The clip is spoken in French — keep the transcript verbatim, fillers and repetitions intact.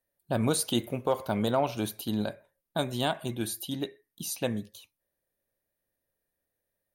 La mosquée comporte un mélange de style indien et de style islamique.